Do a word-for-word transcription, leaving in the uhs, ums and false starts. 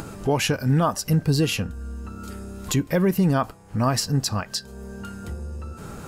washer and nuts in position. Do everything up nice and tight.